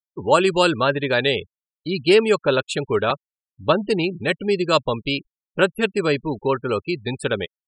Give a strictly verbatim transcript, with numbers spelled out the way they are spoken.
Volleyball మాదిరిగానే ఈ game యొక్క లక్ష్యం కూడా బంతిని నెట్ మీదుగా పంపి ప్రత్యర్థి వైపు కోర్టులోకి దించడమే.